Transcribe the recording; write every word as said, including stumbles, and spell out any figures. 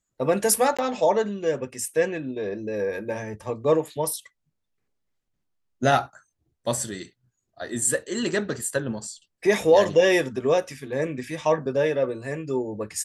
طب انت سمعت عن حوار الباكستان اللي, اللي اللي هيتهجروا في مصر؟ لا. مصر ايه؟ ازاي؟ ايه اللي جاب باكستان لمصر؟ في حوار يعني؟ داير دلوقتي في الهند، في حرب دايرة بين الهند وباكستان.